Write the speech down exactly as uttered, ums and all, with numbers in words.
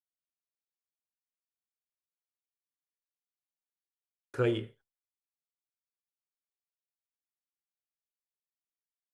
可以。